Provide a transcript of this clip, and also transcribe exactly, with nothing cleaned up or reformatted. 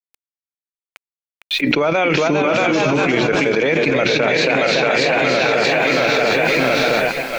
Situada al sud dels nuclis de Pedret i Marçà.